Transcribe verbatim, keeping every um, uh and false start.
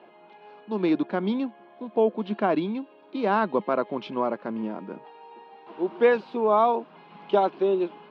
No meio do caminho, um pouco de carinho e água para continuar a caminhada. O pessoal que atende